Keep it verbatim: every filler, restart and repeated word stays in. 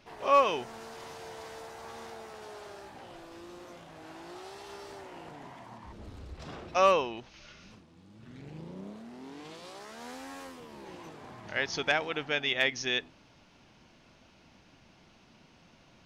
Oh! Oh! Alright, so that would have been the exit.